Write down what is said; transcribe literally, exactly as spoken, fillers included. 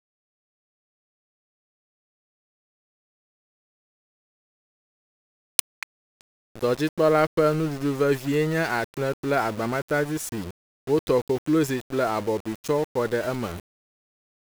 Dɔdzikpɔla ƒe nuɖuɖu vevie nye akple kple agbamatadi si wotɔ koklozi kple abɔbi tsɔ kɔ ɖe eme.